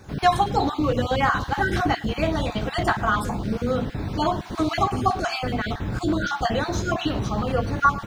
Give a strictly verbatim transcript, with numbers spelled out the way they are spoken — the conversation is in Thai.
เดี๋ยวเขาตกมาอยู่เลยอ่ะแล้วทำแบบนี้ได้ยังไงอย่างนี้เขาได้จับปลาสองมือแล้วมึงไม่ต้องโทษตัวเองเลยนะคือมึงเอาแต่เรื่องข้อดีของเขามายกขึ้นมา